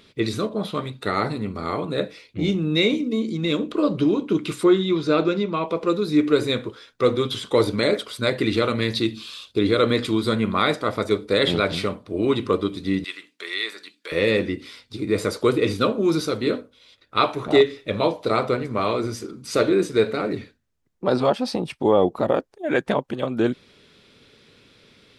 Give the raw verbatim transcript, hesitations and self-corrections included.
Eles não consomem carne animal, né? E Hum. nem, nem e nenhum produto que foi usado animal para produzir. Por exemplo, produtos cosméticos, né? Que eles geralmente, que eles geralmente usam animais para fazer o teste lá de Uhum. shampoo, de produto de, de limpeza, de pele, de- dessas coisas. Eles não usam, sabia? Ah, Ah, porque é maltrato animal. Você sabia desse detalhe? mas eu acho assim, tipo, ah, o cara, ele tem a opinião dele.